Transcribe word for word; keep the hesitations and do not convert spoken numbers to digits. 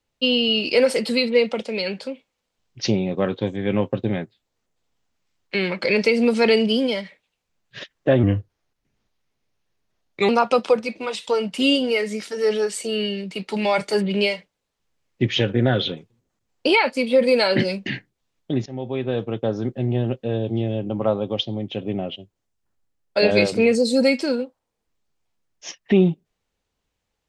E eu não sei, tu vives em apartamento? Sim, agora estou a viver no apartamento. Hum, ok. Não tens uma varandinha? Tenho. Não dá para pôr tipo umas plantinhas e fazer assim, tipo uma hortazinha. Tipo jardinagem. E há tipo jardinagem. Olha, isso é uma boa ideia, por acaso. A minha, a minha namorada gosta muito de jardinagem. Olha, vês, Ahm, tinhas ajuda e tudo. sim,